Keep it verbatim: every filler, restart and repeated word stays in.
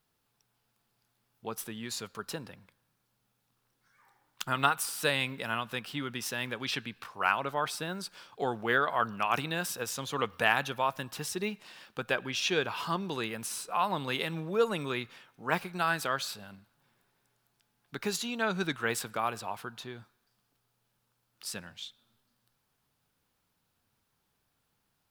What's the use of pretending? I'm not saying, and I don't think he would be saying, that we should be proud of our sins or wear our naughtiness as some sort of badge of authenticity, but that we should humbly and solemnly and willingly recognize our sin. Because do you know who the grace of God is offered to? Sinners.